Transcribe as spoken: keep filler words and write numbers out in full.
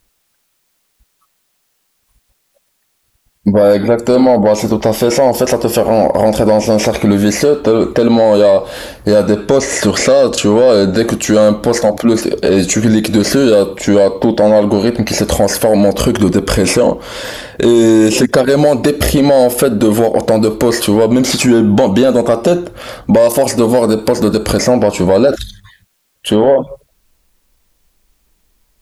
Bah exactement, bah c'est tout à fait ça. En fait, ça te fait ren- rentrer dans un cercle vicieux tel- tellement il y a, il y a des posts sur ça, tu vois, et dès que tu as un post en plus et tu cliques dessus, il y a- tu as tout un algorithme qui se transforme en truc de dépression. Et c'est carrément déprimant en fait de voir autant de posts, tu vois. Même si tu es bon, bien dans ta tête, bah à force de voir des posts de dépression, bah tu vas l'être, tu vois.